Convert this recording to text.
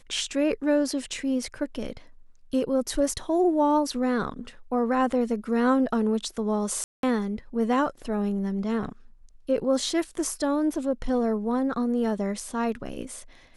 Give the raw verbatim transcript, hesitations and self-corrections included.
straight rows of trees crooked. It will twist whole walls round, or rather the ground on which the walls stand, without throwing them down. It will shift the stones of a pillar one on the other sideways,